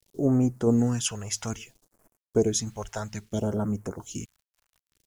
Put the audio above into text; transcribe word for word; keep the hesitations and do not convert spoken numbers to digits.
Un mito no es una historia, pero es importante para la mitología.